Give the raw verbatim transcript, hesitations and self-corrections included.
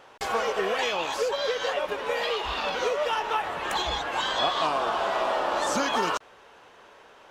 for the Wales. You did that to me! You got my... Uh-oh. Ziggler